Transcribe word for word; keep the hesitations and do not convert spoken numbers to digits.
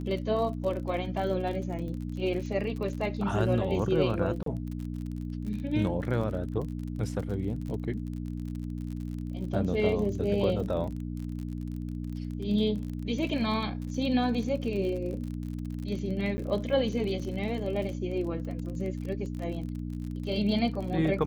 completo por cuarenta dólares ahí, que el ferry cuesta quince ah, dólares no, re barato. Uh-huh. No, re barato. Está re bien, ok. Entonces, anotado, este... tengo anotado. Sí, dice que no, sí, no, dice que diecinueve, otro dice diecinueve dólares ida y vuelta, entonces creo que está bien. Y que ahí viene como sí, un recorrido